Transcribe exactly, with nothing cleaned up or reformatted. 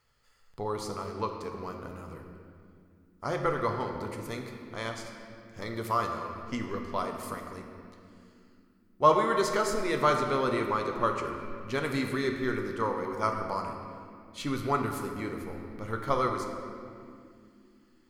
Boris and I looked at one another. I had better go home, don't you think? I asked. Hanged if I know, he replied frankly. While we were discussing the advisability of my departure, Genevieve reappeared in the doorway without her bonnet. She was wonderfully beautiful, but her color was...